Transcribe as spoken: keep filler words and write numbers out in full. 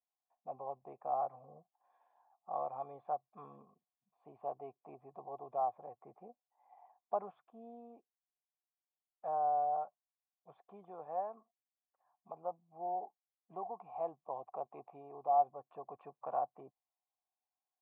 मैं बहुत बेकार हूँ और हमेशा उम, शीशा देखती थी तो बहुत उदास रहती थी। पर उसकी अ, उसकी जो है मतलब वो लोगों की हेल्प बहुत करती थी, उदास बच्चों को चुप कराती